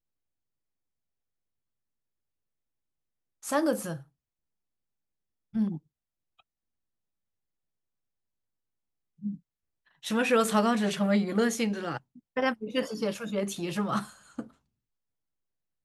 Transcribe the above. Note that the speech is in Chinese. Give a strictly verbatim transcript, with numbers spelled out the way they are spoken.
三个字。嗯，什么时候草稿纸成为娱乐性质了？大家没事写写数学题是吗？